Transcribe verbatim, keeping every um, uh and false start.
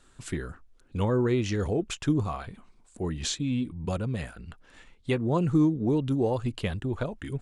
fear, nor raise your hopes too high, for you see but a man, yet one who will do all he can to help you.